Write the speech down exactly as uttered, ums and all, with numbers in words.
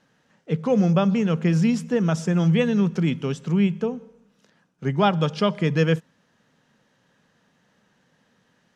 È come un bambino che esiste, ma se non viene nutrito o istruito riguardo a ciò che deve fare,